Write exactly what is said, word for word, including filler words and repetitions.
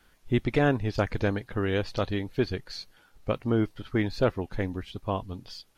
He began his academic career studying physics, but moved between several Cambridge departments.